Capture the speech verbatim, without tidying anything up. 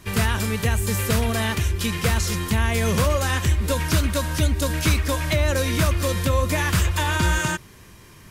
踏み出せそうな気がしたよ。ほらドクンドクンと聞こえる横動が